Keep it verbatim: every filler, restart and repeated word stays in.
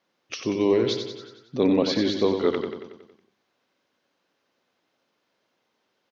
Sud-oest del Massís del Garrep.